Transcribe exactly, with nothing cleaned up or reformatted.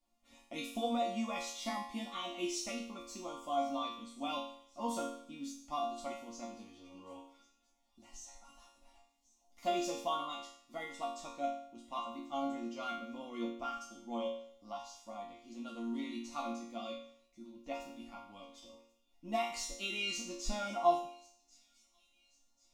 A former U S champion and a staple of two oh five Live as well. Also, he was part of the twenty-four seven division on Raw. Less said about that, the better. Kalisto's final match, very much like Tucker, was part of the Andre the Giant Memorial Battle Royal last Friday. He's another really talented guy who will definitely have work still. Next, it is the turn of